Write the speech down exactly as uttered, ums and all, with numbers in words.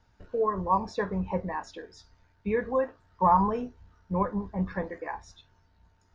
Four long-serving headmasters: Beardwood, Bromley, Norton and Prendergast.